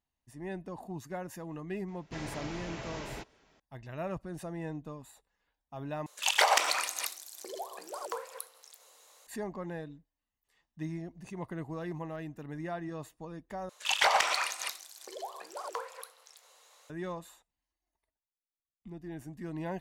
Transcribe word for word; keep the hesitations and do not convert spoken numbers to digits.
juzgarse a uno mismo, pensamientos, aclarar los pensamientos, hablamos con él. Dijimos que en el judaísmo no hay intermediarios, puede cada Dios no tiene sentido ni ángel